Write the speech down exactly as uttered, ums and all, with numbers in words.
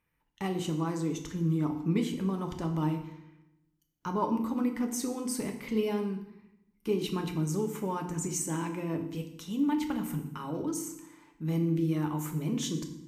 Ehrlicherweise, ich trainiere auch mich immer noch dabei. Aber um Kommunikation zu erklären, gehe ich manchmal so vor, dass ich sage, wir gehen manchmal davon aus, wenn wir auf Menschen